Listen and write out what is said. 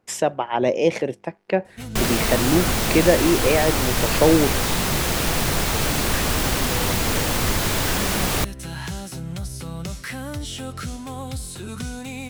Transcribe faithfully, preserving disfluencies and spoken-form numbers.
بيكسب على آخر تكة، وبيخلّوك كده إيه، قاعد متشوّق.